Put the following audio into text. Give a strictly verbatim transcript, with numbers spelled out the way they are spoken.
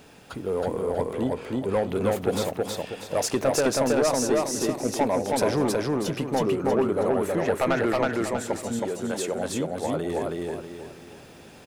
rempli de l'ordre de neuf pour cent. Alors ce qui est intéressant de voir, c'est de comprendre, donc ça joue, ça joue typiquement le rôle de valeur refuge. Il y a pas mal de gens qui sont sortis de l'assurance vie pour aller